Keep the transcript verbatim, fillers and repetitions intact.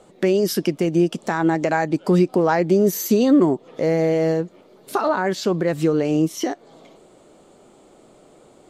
penso que teria que estar na grade curricular de ensino, é, falar sobre a violência,